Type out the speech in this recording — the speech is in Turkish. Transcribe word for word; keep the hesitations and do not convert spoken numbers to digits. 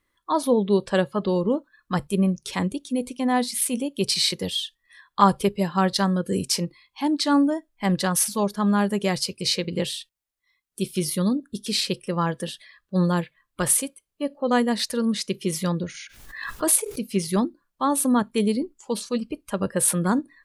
Az olduğu tarafa doğru maddenin kendi kinetik enerjisiyle geçişidir. A T P harcanmadığı için hem canlı hem cansız ortamlarda gerçekleşebilir. Difüzyonun iki şekli vardır. Bunlar basit ve kolaylaştırılmış difüzyondur. Basit difüzyon, bazı maddelerin fosfolipid tabakasından